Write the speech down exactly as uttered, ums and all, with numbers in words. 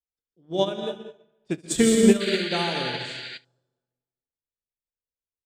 one to two million dollars